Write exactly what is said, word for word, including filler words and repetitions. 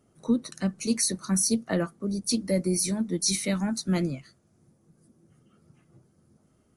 Scouts appliquent ce principe à leur politique d'adhésion de différentes manières.